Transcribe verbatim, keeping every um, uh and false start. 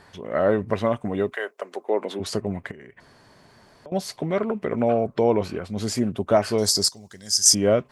Hay personas como yo que tampoco nos gusta como que vamos a comerlo, pero no todos los días. No sé si en tu caso esto es como que necesidad